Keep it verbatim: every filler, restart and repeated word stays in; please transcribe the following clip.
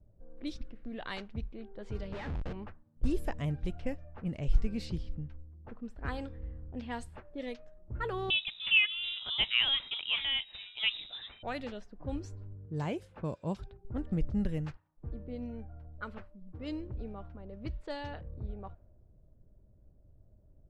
Pflichtgefühl entwickelt, dass ich daherkomme. Tiefe Einblicke in echte Geschichten. Du kommst rein und hörst direkt Hallo! Freude, dass du kommst. Live vor Ort und mittendrin. Ich bin einfach wie ich bin, ich mache meine Witze, ich mache